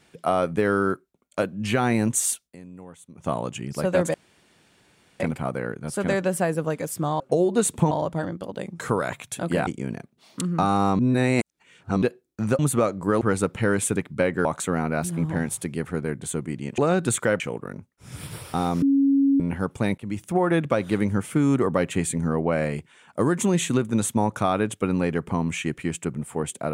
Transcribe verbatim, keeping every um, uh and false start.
Uh, they're uh, giants in Norse mythology. Like so they're that's big. Kind of how they're. That's so they're of, the size of like a small oldest po- small apartment building. Correct. Okay. Yeah. Unit. Mm-hmm. Um, nah, um, the, the poems about Grillir as a parasitic beggar walks around asking no. parents to give her their disobedient. La describe children. Um. Her plan can be thwarted by giving her food or by chasing her away. Originally, she lived in a small cottage, but in later poems, she appears to have been forced out of